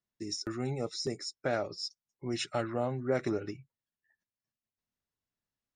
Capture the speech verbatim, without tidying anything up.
is a ring of six bells which are rung regularly.